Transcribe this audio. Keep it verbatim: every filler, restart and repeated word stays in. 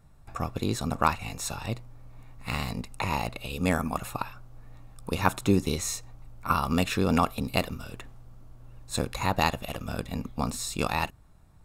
properties on the right hand side and add a mirror modifier. We have to do this, uh, make sure you're not in edit mode. So tab out of edit mode, and once you're out,